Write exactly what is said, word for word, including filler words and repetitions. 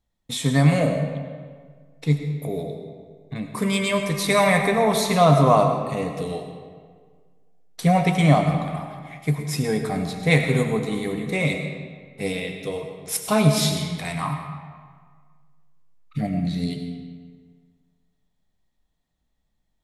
種でも結構、うん、国によって違うんやけど、シラーズは、えっと、基本的にはなんかな、結構強い感じで、フルボディ寄りで、えっと、スパイシーみたいな感じ。